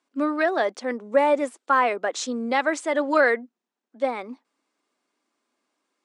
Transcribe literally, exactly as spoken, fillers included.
Marilla turned red as fire, but she never said a word then.